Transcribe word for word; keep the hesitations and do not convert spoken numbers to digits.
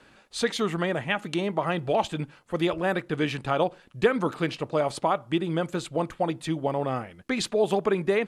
Sixers remain a half a game behind Boston for the Atlantic Division title. Denver clinched a playoff spot, beating Memphis one twenty-two to one oh nine. Baseball's opening day